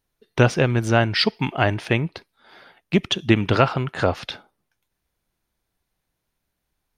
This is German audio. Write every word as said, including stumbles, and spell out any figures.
das er mit seinen Schuppen einfängt, gibt dem Drachen Kraft.